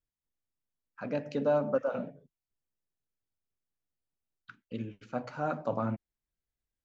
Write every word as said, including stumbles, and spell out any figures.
حاجات كده بدل الفاكهة طبعا.